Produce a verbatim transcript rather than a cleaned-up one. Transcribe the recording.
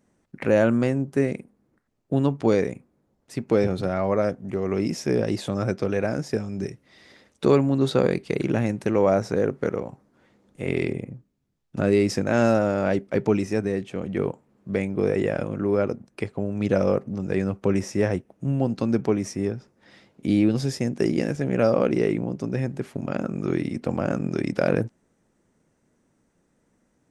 Realmente uno puede, sí puede, o sea, ahora yo lo hice, hay zonas de tolerancia donde todo el mundo sabe que ahí la gente lo va a hacer, pero eh, nadie dice nada, hay, hay policías, de hecho, yo vengo de allá, de un lugar que es como un mirador, donde hay unos policías, hay un montón de policías, y uno se siente ahí en ese mirador y hay un montón de gente fumando y tomando y tal.